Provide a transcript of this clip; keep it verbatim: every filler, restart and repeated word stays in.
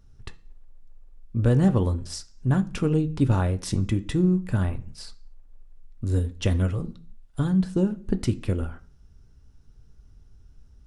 Benevolence naturally divides into two kinds, the general and the particular.